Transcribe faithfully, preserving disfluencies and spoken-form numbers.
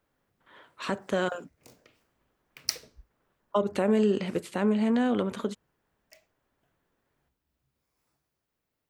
حتى اه بتتعمل بتتعمل هنا ولما تاخد